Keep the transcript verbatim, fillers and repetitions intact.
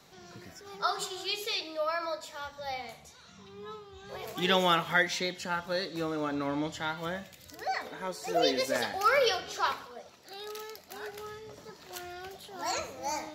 Cookies. Oh, she's used to normal chocolate. Wait, you don't want heart-shaped chocolate? You only want normal chocolate? No. How silly is that? This is Oreo chocolate. I want, I want the brown chocolate. What is this?